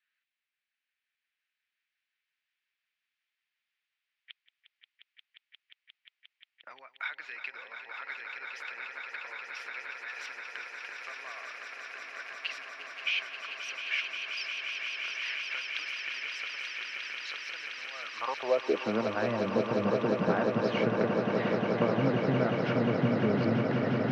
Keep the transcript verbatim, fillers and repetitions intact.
هو حاجة زي كده اه هو حاجة زي كده بس تقريبا اه بس تقريبا بتحس ان انت بتطلع كيس الكورة في الشبكة بس مش فالتويست اللي بيحصل في المسلسل ان هو مراته بقى تبقى شغالة معايا، يعني مراته مراته بقت معايا بس الشركة، فطبعا هما الاتنين ما يعرفوش هما الاتنين متجوزين.